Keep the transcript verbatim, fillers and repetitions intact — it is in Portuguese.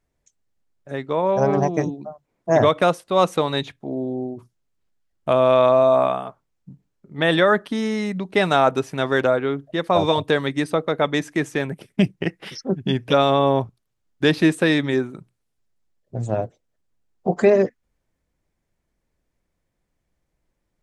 É Ela me igual, requer... igual É, aquela situação, né? Tipo, ah, melhor que do que nada, assim, na verdade. Eu ia falar um termo aqui, só que eu acabei esquecendo aqui. Então, deixa isso aí mesmo. exato. Porque